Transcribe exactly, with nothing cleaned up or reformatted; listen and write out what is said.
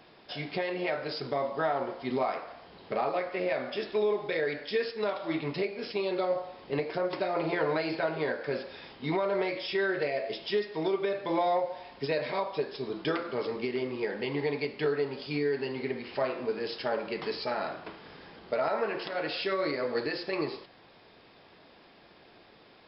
You can have this above ground if you like, but I like to have just a little buried, just enough where you can take this handle and it comes down here and lays down here, because you want to make sure that it's just a little bit below, because that helps it so the dirt doesn't get in here. And then you're going to get dirt into here, and then you're going to be fighting with this trying to get this on. But I'm going to try to show you where this thing is